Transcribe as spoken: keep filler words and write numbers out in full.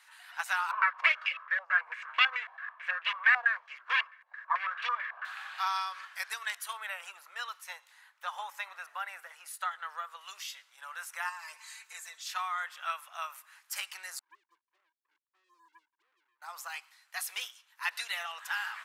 I said, I'm gonna take it. They was like, it's money. I said, it don't matter. He's broke. I want to do it. Um, and then when they told me that he was militant, the whole thing with this bunny is that he's starting a revolution. You know, this guy is in charge of, of taking this. I was like, that's me. I do that all the time.